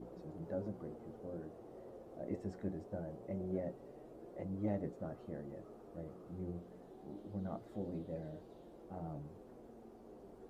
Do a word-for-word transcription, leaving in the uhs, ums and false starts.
So he doesn't break his word. Uh, it's as good as done, and yet, and yet it's not here yet, right? You, we're not fully there. Um,